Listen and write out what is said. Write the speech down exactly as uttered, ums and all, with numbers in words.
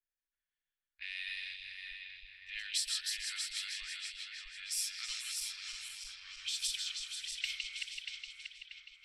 There started out to be like this. I don't recall it all. My sister